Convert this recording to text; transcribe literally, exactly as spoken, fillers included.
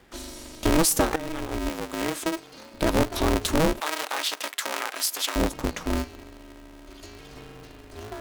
Die Muster erinnern an Hieroglyphen, der rotbraune Ton an die Architektur nordöstlicher Hochkulturen.